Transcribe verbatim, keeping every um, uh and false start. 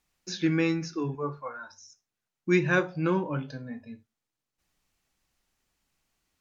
remains over for us. We have no alternative.